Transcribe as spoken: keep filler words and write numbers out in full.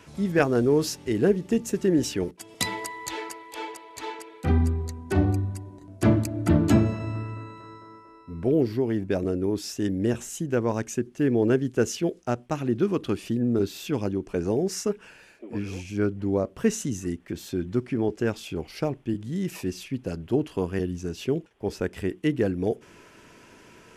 Yves Bernanos est l'invité de cette émission. Bonjour Yves Bernanos et merci d'avoir accepté mon invitation à parler de votre film sur Radio Présence. Bonjour. Je dois préciser que ce documentaire sur Charles Péguy fait suite à d'autres réalisations consacrées également